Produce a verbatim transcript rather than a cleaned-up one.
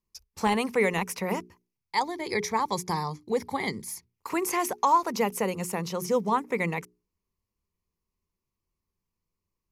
Planning for your next trip? Elevate your travel style with Quince. Quince has all the jet-setting essentials you'll want for your next